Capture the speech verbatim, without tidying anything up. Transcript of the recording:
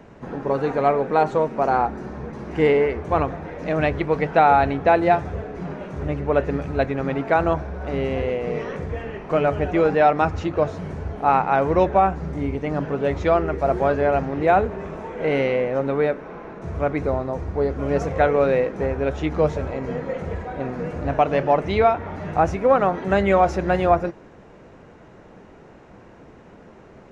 Un proyecto a largo plazo para que, bueno, es un equipo que está en Italia, un equipo latinoamericano, eh, con el objetivo de llevar más chicos a, a Europa y que tengan proyección para poder llegar al Mundial, eh, donde voy a, repito, cuando voy a, me voy a hacer cargo de, de, de los chicos en, en, en la parte deportiva. Así que bueno, un año va a ser un año bastante